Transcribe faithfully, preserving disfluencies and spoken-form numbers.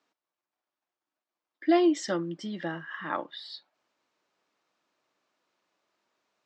Play some diva house.